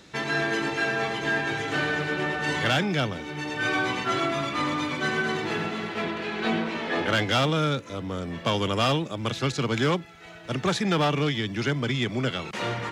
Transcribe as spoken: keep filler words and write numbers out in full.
Gran Gala. Gran Gala amb en Pau de Nadal, en Marcel Cervelló, en Plàcid Navarro i en Josep Maria Monegal.